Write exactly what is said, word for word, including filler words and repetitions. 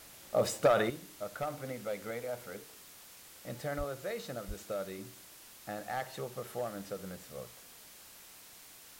of study, accompanied by great effort, internalization of the study, and actual performance of the mitzvot.